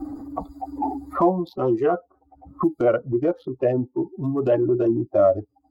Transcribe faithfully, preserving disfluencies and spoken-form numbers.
Jean Saint-Jacques fu per diverso tempo un modello da imitare.